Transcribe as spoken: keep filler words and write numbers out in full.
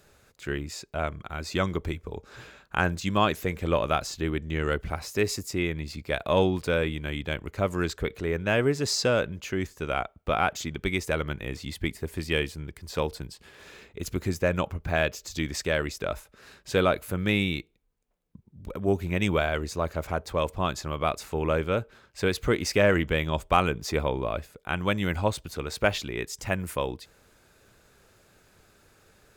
um, as younger people. And you might think a lot of that's to do with neuroplasticity, and as you get older, you know, you don't recover as quickly. And there is a certain truth to that. But actually, the biggest element is you speak to the physios and the consultants, it's because they're not prepared to do the scary stuff. So like for me, walking anywhere is like I've had twelve pints and I'm about to fall over. So it's pretty scary being off balance your whole life. And when you're in hospital especially, it's tenfold.